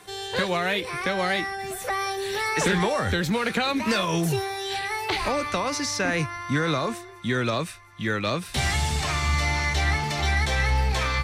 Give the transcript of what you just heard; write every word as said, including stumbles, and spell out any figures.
Don't worry. Don't worry. Is there more? There's more to come? No. All it does is say, your love, your love, your love.